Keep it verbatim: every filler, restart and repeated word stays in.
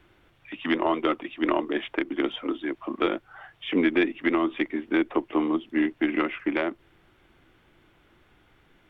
iki bin on dört iki bin on beşte biliyorsunuz yapıldı. Şimdi de iki bin on sekizde toplumumuz büyük bir coşkuyla